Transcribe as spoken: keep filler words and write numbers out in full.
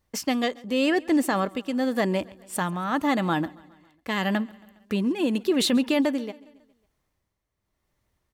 പ്രശ്നങ്ങൾ ദൈവത്തിന് സമർപ്പിക്കുന്നത് തന്നെ സമാധാനമാണ്. കാരണം പിന്നെ എനിക്ക് വിഷമിക്കേണ്ടതില്ല.